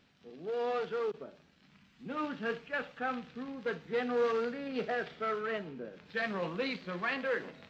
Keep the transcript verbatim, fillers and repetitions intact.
The war's over. News has just come through that General Lee has surrendered. General Lee surrendered?